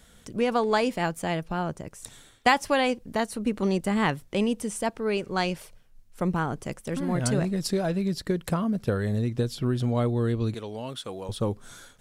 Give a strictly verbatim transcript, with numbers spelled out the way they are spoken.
We have a life outside of politics. That's what I. That's what people need to have. They need to separate life from politics. There's yeah, more to I think it. It's, I think it's good commentary, and I think that's the reason why we're able to get along so well. So